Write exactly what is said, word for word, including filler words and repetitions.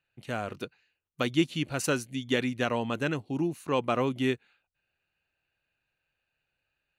کرد و یکی پس از دیگری در آمدن حروف را برای